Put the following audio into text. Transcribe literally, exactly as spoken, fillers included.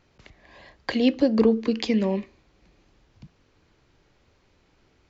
клипы группы кино